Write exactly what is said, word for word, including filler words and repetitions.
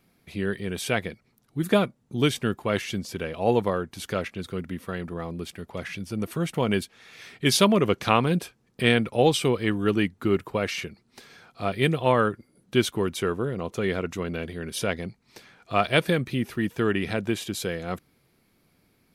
here in a second. We've got listener questions today. All of our discussion is going to be framed around listener questions. And the first one is, is somewhat of a comment and also a really good question. Uh, in our Discord server, and I'll tell you how to join that here in a second, uh, F M P three thirty had this to say after